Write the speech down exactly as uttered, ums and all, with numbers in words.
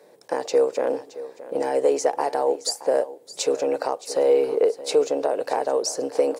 our children. You know, these are adults that children look up to. Children don't look at adults and think